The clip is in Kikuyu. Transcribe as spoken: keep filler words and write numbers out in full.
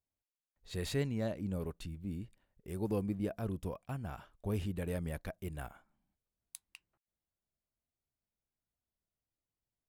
Ceceni ya Inooro T V ĩgũthomithia arutwo ana kwa ihinda rĩa mĩaka ĩna.